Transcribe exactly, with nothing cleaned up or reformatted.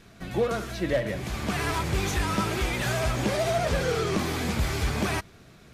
Город Челябинск.